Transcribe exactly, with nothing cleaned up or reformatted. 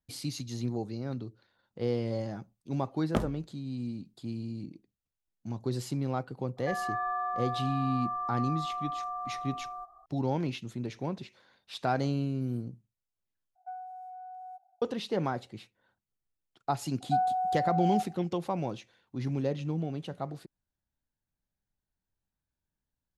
si se desenvolvendo. É, uma coisa também que, que uma coisa similar que acontece é de animes escritos, escritos por homens, no fim das contas, estarem outras temáticas, assim, que, que, que acabam não ficando tão famosos. Os de mulheres normalmente acabam